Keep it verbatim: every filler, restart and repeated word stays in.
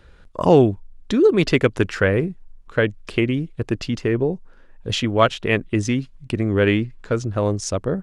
"Oh, do let me take up the tray," cried Katy at the tea table, as she watched Aunt Izzie getting ready Cousin Helen's supper.